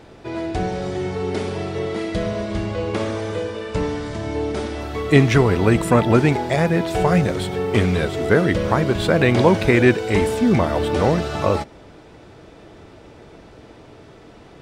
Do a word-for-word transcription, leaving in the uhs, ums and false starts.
Enjoy lakefront living at its finest in this very private setting located a few miles north of